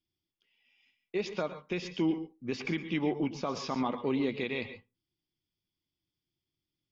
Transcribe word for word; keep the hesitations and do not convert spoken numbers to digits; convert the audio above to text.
Ezta testu deskriptibo hutsal samar horiek ere.